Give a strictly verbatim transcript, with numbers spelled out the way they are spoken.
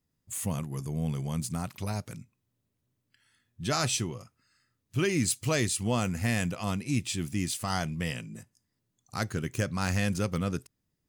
Front were the only ones not clapping. Joshua, please place one hand on each of these fine men. I could have kept my hands up another